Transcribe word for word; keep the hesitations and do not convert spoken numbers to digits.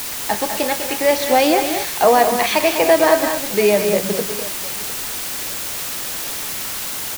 افك نفسي كده شويه، او هتبقى حاجه كده بقى بت... بت...